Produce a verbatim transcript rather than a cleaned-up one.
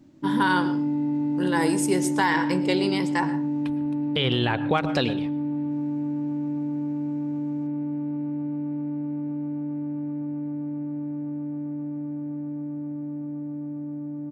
Ajá. La I C está. ¿En qué línea está? En la cuarta línea.